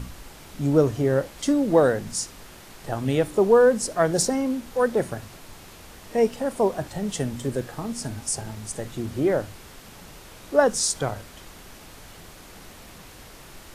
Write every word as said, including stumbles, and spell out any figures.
You will hear two words. Tell me if the words are the same or different. Pay careful attention to the consonant sounds that you hear. Let's start.